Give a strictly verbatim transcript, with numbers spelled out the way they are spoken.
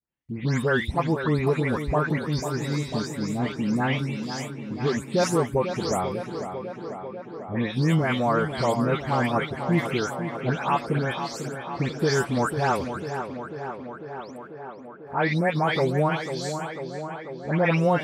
He's been very publicly living with Parkinson's disease since nineteen ninety. He's written several books about it. And his new memoir is called No Time Like the Future, An Optimist Considers Mortality. I met Michael once. I met him once